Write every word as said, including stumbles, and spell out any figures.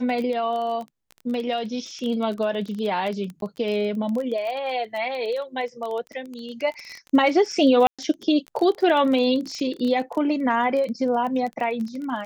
melhor, melhor destino agora de viagem, porque uma mulher, né, eu mais uma outra amiga, mas assim, eu acho que culturalmente e a culinária de lá me atrai demais.